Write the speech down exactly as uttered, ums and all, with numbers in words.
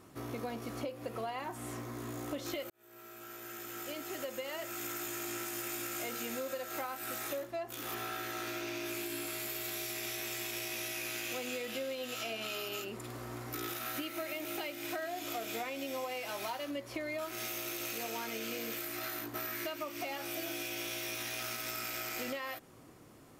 You're going to take the glass, push it into the bit as you move it across the surface. When you're doing a deeper inside curve or grinding away a lot of material, you'll want to use several passes. Do not